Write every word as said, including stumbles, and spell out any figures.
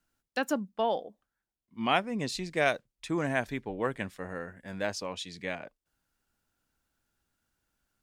That's a bowl. My thing is she's got two and a half people working for her, and that's all she's got.